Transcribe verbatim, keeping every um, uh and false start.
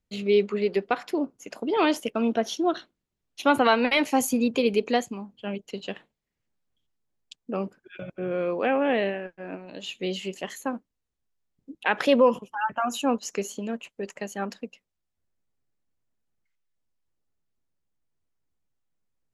Je vais bouger de partout. C'est trop bien, ouais, c'est comme une patinoire. Je pense que ça va même faciliter les déplacements, j'ai envie de te dire. Donc, euh, ouais, ouais, euh, je vais, je vais faire ça. Après, bon, faut faire attention, parce que sinon, tu peux te casser un truc.